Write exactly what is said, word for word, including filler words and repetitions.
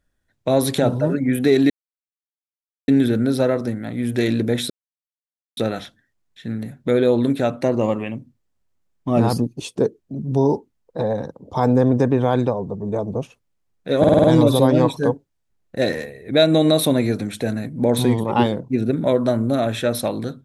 Bazı Hı hı. kağıtlarda yüzde ellinin üzerinde zarardayım yani. yüzde elli beş zarar. Şimdi böyle olduğum kağıtlar da var benim. Maalesef. Abi işte bu e, pandemide bir rally oldu biliyordur. E, Ben o ondan zaman sonra işte yoktum. e, ben de ondan sonra girdim işte yani borsa Hmm, yükseldi aynen. girdim. Oradan da aşağı saldı.